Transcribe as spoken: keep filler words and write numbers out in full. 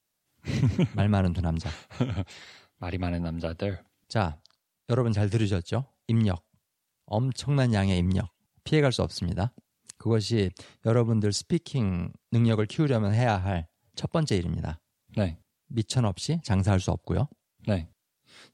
말 많은 두 남자. 말이 많은 남자들. 자, 여러분 잘 들으셨죠? 입력. 엄청난 양의 입력. 피해갈 수 없습니다. 그것이 여러분들 스피킹 능력을 키우려면 해야 할 첫 번째 일입니다. 네. 미천 없이 장사할 수 없고요. 네.